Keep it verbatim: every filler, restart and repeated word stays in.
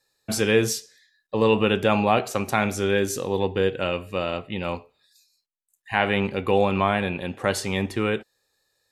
it is a little bit of dumb luck. Sometimes it is a little bit of, uh, you know, having a goal in mind and, and pressing into it.